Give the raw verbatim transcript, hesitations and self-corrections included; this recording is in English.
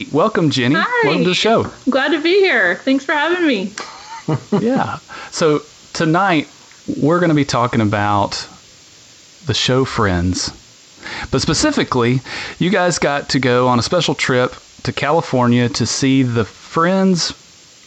Welcome, Jenny. Hi. Welcome to the show. I'm glad to be here. Thanks for having me. Yeah. So tonight we're going to be talking about the show Friends. But specifically, you guys got to go on a special trip to California to see the Friends